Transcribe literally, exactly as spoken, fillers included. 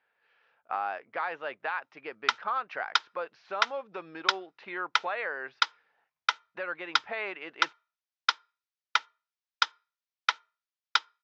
uh, guys like that to get big contracts. But some of the middle tier players that are getting paid, it, it's